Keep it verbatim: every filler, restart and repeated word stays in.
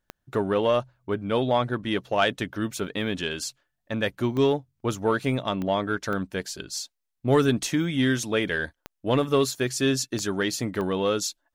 Gorilla would no longer be applied to groups of images, and that Google was working on longer-term fixes. More than two years later, one of those fixes is erasing Gorilla's